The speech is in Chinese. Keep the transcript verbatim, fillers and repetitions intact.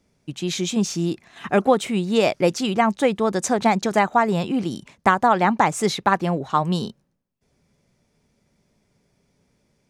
与即时讯息。而过去一夜累计雨量最多的测站就在花莲玉里，达到 两百四十八点五毫米。